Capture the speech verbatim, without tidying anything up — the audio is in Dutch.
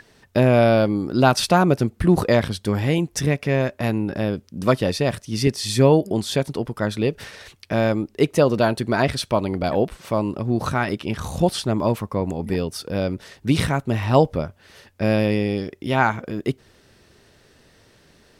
Um, laat staan met een ploeg ergens doorheen trekken. En uh, wat jij zegt, je zit zo ontzettend op elkaars lip. Um, ik telde daar natuurlijk mijn eigen spanningen bij op. Van hoe ga ik in godsnaam overkomen op beeld? Um, wie gaat me helpen? Uh, ja, ik...